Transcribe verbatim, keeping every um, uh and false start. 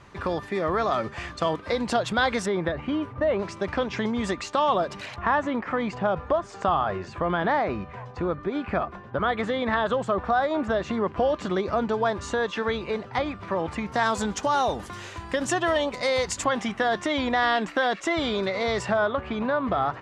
Michael Fiorillo told In Touch magazine that he thinks the country music starlet has increased her bust size from an A to a B cup. The magazine has also claimed that she reportedly underwent surgery in April two thousand twelve. Considering it's twenty thirteen and thirteen is her lucky number,